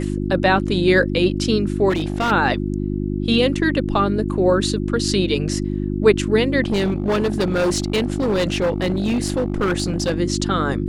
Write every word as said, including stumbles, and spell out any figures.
sixth, about the year eighteen forty-five, he entered upon the course of proceedings which rendered him one of the most influential and useful persons of his time.